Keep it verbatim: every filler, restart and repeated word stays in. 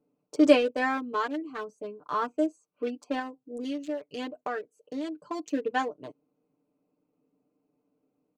Today, there are modern housing, office, retail, leisure and arts and culture development.